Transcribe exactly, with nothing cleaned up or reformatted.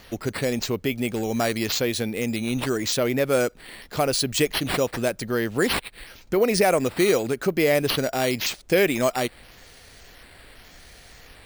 could turn into a big niggle or maybe a season-ending injury. So he never kind of subjects himself to that degree of risk. But when he's out on the field, it could be Anderson at age thirty, not age